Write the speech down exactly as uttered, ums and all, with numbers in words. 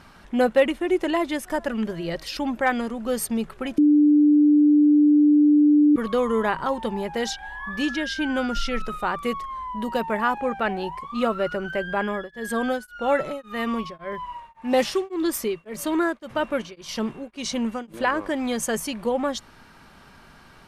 Në periferi të lagjes katërmbëdhjetë, shumë pranë rrugës Mikprit përdorura automjetesh digjeshin në mëshirë të fatit, duke përhapur panik jo vetëm tek banorët e zonës, por edhe më gjerë. Me shumë mundësi, persona të papërgjegjshëm u kishin vënë flakën një sasi gomash